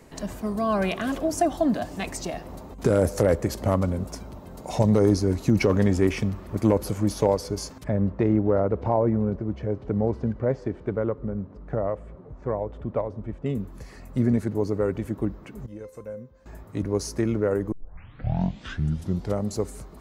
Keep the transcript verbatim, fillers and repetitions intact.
To Ferrari and also Honda next year. The threat is permanent. Honda is a huge organization with lots of resources, and they were the power unit which had the most impressive development curve throughout two thousand fifteen. Even if it was a very difficult year for them, it was still very good in terms of